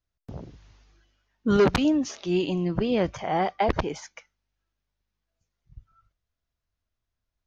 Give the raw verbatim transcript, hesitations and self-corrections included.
Lubinsky in Viator Episc.